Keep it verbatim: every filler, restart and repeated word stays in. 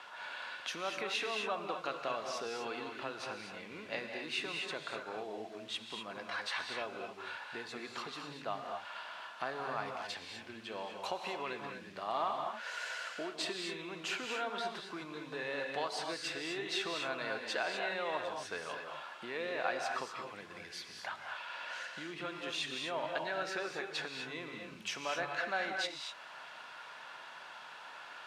중학교 시험 감독 갔다 왔어요. 일팔삼이 님. 애들이 시험 시작하고 오 분, 십 분 만에 다 자더라고요. 내 속이 터집니다. 아유, 아이들 참 힘들죠. 커피 보내드립니다. 오칠이 님은 출근하면서 듣고 있는데 버스가 제일 시원하네요. 짱이에요 하셨어요. 예, 아이스 커피 보내드리겠습니다. 유현주 씨군요. 안녕하세요 백천님. 주말에 큰아이 치...